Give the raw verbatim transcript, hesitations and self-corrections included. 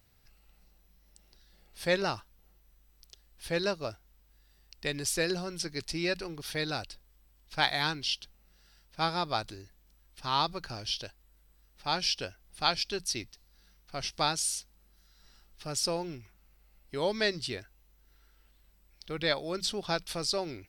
Feller, fellere, denn es Sellhonse getiert und gefellert, verernst, Farawaddel, Farbekaste, Faste, Fastezit, Verspaß, Versong, Jo Männche, do der Ohnzug hat versong,